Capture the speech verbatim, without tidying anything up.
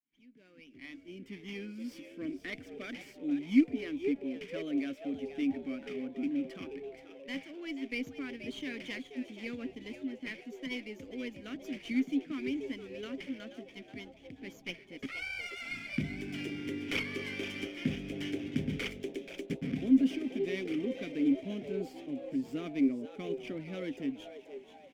And interviews from experts or you young people telling us what you think about our daily topic. That's always the best part of the show, Jackson, to hear what the listeners have to say. There's always lots of juicy comments and lots and lots of different perspectives. On the show today, we look at the importance of preserving our cultural heritage